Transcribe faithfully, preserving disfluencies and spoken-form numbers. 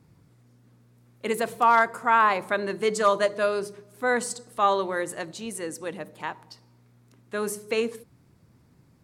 It is a far cry from the vigil that those first followers of Jesus would have kept, those faithful